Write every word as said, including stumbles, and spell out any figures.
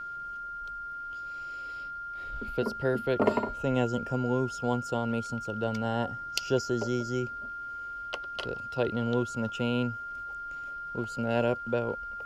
Fits perfect. Thing hasn't come loose once on me since I've done that. It's just as easy to tighten and loosen the chain. Loosen that up about